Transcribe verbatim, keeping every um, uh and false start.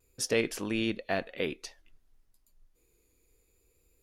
States lead at eight.